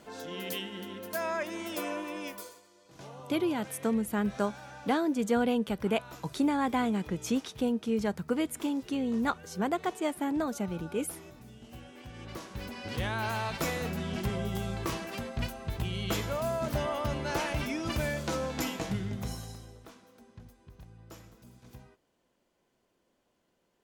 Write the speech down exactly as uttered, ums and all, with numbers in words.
照屋勉さんとラウンジ常連客で沖縄大学地域研究所特別研究員の島田克也さんのおしゃべりです。